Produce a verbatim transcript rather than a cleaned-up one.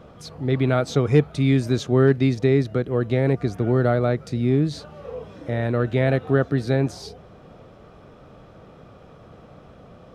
It's maybe not so hip to use this word these days, but organic is the word I like to use. And organic represents